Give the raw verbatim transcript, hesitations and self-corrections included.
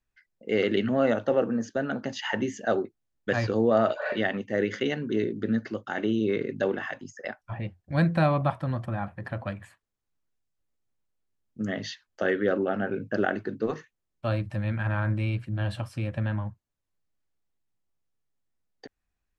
إيه، لان هو يعتبر بالنسبه لنا ما كانش حديث قوي، بس ايوه هو يعني تاريخيا ب- بنطلق عليه دوله حديثه يعني. صحيح، وانت وضحت النقطة دي على فكرة كويس. ماشي طيب، يلا انا انت اللي عليك الدور. طيب تمام، انا عندي في دماغي شخصية، تمام اهو.